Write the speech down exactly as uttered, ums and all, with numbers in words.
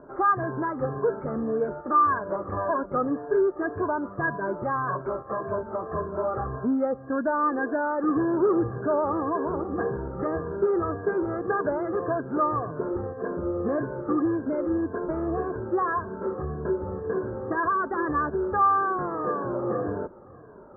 Šale znaju u čemu je stvar, o tom ispričat ću vam sada ja. Jesu dana za ručkom, desilo se jedno veliko zlo, jer su izneli petla sada na sto.